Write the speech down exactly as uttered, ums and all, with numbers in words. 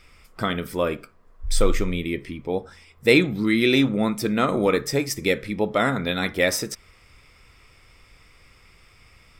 kind of like social media people, they really want to know what it takes to get people banned. And I guess it's